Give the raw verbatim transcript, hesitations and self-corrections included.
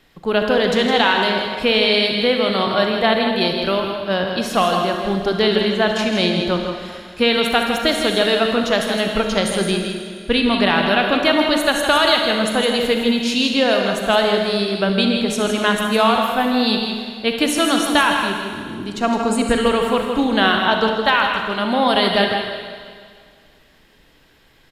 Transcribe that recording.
curatore generale, che devono ridare indietro eh, i soldi appunto del risarcimento che lo Stato stesso gli aveva concesso nel processo di primo grado. Raccontiamo questa storia, che è una storia di femminicidio, è una storia di bambini che sono rimasti orfani e che sono stati, diciamo così, per loro fortuna adottati con amore dal